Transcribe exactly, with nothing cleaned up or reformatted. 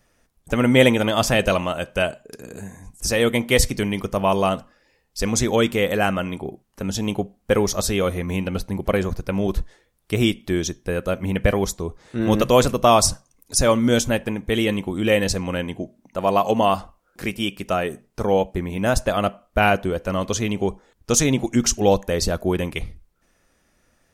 tämmöinen mielenkiintoinen asetelma, että se ei oikein keskity niin kuin tavallaan semmoisiin oikein elämän niin kuin, tämmöisiin niin kuin perusasioihin, mihin tämmöiset niin kuin parisuhteet ja muut kehittyy sitten, tai mihin ne perustuu. Mm. Mutta toisaalta taas se on myös näiden pelien niin kuin yleinen semmoinen niin kuin, tavallaan oma kritiikki tai trooppi, mihin nämä sitten aina päätyy, että ne on tosi, niin kuin, tosi niin kuin yksulotteisia kuitenkin.